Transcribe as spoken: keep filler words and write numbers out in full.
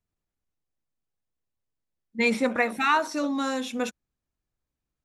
Nem sempre é fácil, mas, mas